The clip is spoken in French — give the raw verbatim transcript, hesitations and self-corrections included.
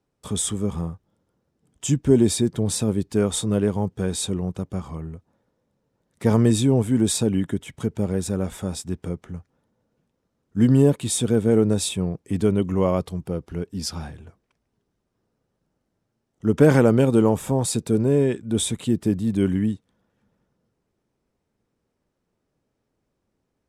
Notre souverain, tu peux laisser ton serviteur s'en aller en paix selon ta parole, car mes yeux ont vu le salut que tu préparais à la face des peuples, lumière qui se révèle aux nations et donne gloire à ton peuple Israël. » Le père et la mère de l'enfant s'étonnaient de ce qui était dit de lui.